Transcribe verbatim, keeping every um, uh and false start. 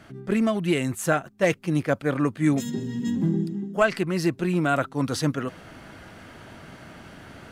Prima udienza, tecnica per lo più. Qualche mese prima, racconta sempre lo